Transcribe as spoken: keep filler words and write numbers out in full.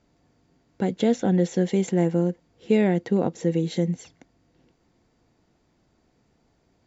but just on the surface level here are two observations